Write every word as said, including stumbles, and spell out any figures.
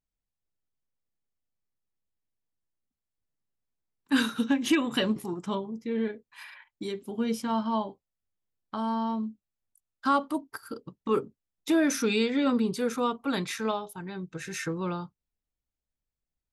又很普通，就是也不会消耗。啊、它不可不就是属于日用品，就是说不能吃咯，反正不是食物咯。